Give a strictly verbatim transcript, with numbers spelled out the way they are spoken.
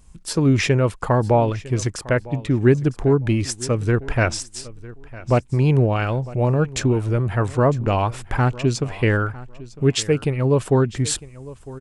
solution of carbolic is expected to rid the poor beasts of their pests. But meanwhile, one or two of them have rubbed off patches of hair, which they can ill afford to spare.